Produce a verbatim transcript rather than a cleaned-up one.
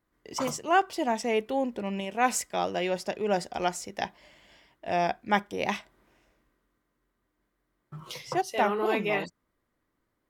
siis lapsena se ei tuntunut niin raskaalta juosta ylös alas sitä ö, mäkeä. Se, se on oikein.